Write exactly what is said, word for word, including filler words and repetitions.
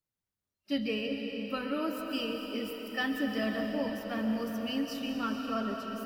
Today, Burroughs Cave is considered a hoax by most mainstream archaeologists.